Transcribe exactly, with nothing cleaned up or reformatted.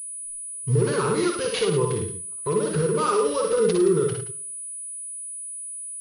મને આવી અપેક્ષા નહોતી. અમે ઘરમાં આવું વર્તન જોયું નથી.